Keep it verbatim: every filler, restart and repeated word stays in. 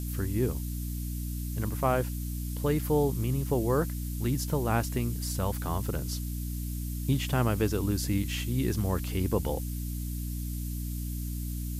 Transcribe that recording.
for you. And number five, playful, meaningful work leads to lasting self-confidence. Each time I visit Lucy, she is more capable.